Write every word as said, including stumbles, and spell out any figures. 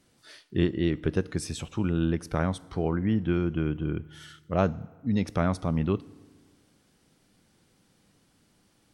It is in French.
Et, et peut-être que c'est surtout l'expérience pour lui de, de, de voilà, une expérience parmi d'autres.